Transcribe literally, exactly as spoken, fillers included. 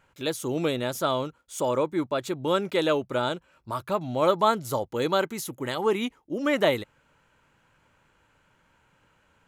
फाटल्या स म्हयन्यांसावन सोरो पिवपाचें बंद केल्या उपरांत म्हाका मळबांत झोंपय मारपी सुकण्यावरी उमेद आयल्या.